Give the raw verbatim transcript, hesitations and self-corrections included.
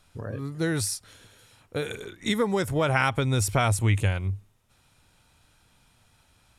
Right. There's uh, even with what happened this past weekend,